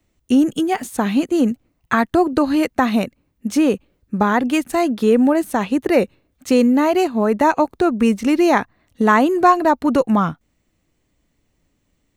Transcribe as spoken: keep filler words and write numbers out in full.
ᱤᱧ ᱤᱧᱟᱹᱜ ᱥᱟᱸᱦᱮᱫ ᱤᱧ ᱟᱴᱚᱠ ᱫᱚᱦᱚᱭᱮᱫ ᱛᱟᱦᱮᱸᱫ ᱡᱮ ᱵᱟᱨ ᱜᱮᱥᱟᱭ ᱜᱮ ᱢᱚᱬᱮ ᱥᱟᱹᱦᱤᱛ ᱨᱮ ᱪᱮᱱᱱᱟᱭ ᱨᱮ ᱦᱚᱭᱫᱟᱜ ᱚᱠᱛᱚ ᱵᱤᱡᱽᱞᱤ ᱨᱮᱭᱟᱜ ᱞᱟᱭᱤᱱ ᱵᱟᱝ ᱨᱟᱹᱯᱩᱫᱚᱜ ᱢᱟ ᱾